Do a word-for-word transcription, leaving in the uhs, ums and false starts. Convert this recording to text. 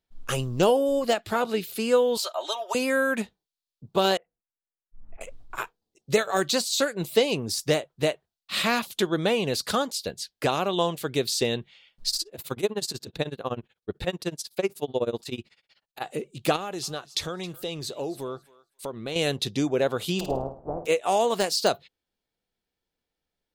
I know that probably feels a little weird, but I, there are just certain things that that have to remain as constants. God alone forgives sin. Forgiveness is dependent on repentance, faithful loyalty. Uh, God is not turning things over for man to do whatever he wants. It, all of that stuff.